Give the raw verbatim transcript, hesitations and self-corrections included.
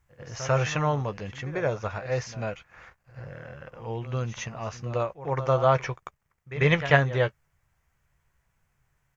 sarışın olmadığın için, biraz daha esmer e, olduğun için aslında orada daha çok benim kendi